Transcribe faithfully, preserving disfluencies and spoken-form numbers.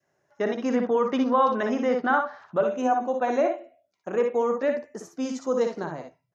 यानी कि reporting verb नहीं देखना, बल्कि हमको पहले रिपोर्टेड स्पीच को देखना है।